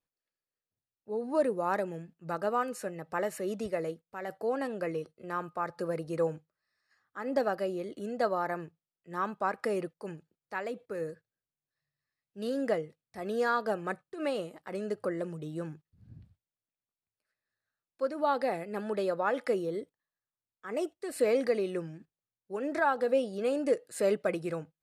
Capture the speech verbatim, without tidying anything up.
ஒவ்வொரு வாரமும் பகவான் சொன்ன பல செய்திகளை பல கோணங்களில் நாம் பார்த்து வருகிறோம். அந்த வகையில் இந்த வாரம் நாம் பார்க்க இருக்கும் தலைப்பு, நீங்கள் தனியாக மட்டுமே அறிந்து கொள்ள முடியும். பொதுவாக நம்முடைய வாழ்க்கையில் அனைத்து செயல்களிலும் ஒன்றாகவே இணைந்து செயல்படுகிறோம்.